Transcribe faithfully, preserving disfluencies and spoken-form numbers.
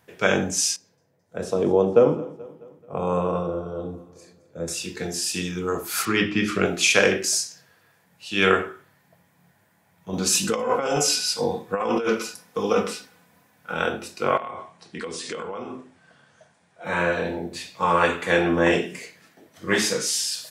pants as I want them. Uh, as you can see, there are three different shapes here on the cigar pants, so rounded, bullet, and the typical cigar one. And I can make recess